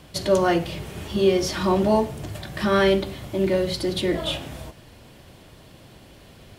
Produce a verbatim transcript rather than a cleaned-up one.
Still, like, he is humble, kind, and goes to church.